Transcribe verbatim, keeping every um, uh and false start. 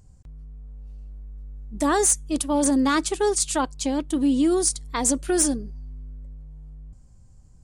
Thus, it was a natural structure to be used as a prison.